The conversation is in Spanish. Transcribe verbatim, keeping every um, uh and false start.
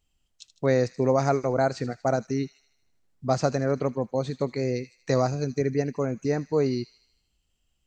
pues tú lo vas a lograr. Si no es para ti, vas a tener otro propósito que te vas a sentir bien con el tiempo y